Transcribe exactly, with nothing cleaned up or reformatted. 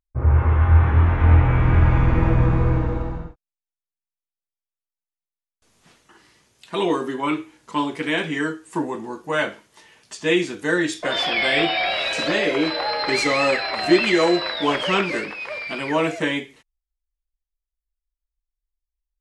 Hello everyone, Colin Cadet here for Woodwork Web. Today is a very special day. Today is our video one hundred, and I want to thank